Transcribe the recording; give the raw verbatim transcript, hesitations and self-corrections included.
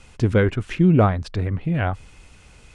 devote a few lines to him here.